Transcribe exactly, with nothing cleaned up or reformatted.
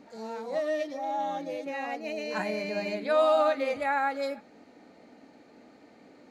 Ай-лё-лё-лё-лё-лё.